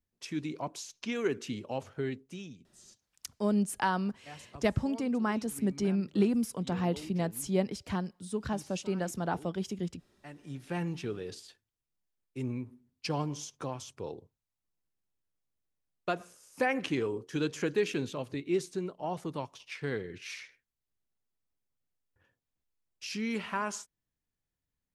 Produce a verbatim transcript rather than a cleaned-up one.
to the obscurity of her deeds. Und ähm, der Punkt, den du meintest mit dem Lebensunterhalt finanzieren, ich kann so krass verstehen, dass man davor richtig, richtig... An evangelist in John's Gospel. But thank you to the traditions of the Eastern Orthodox Church. She has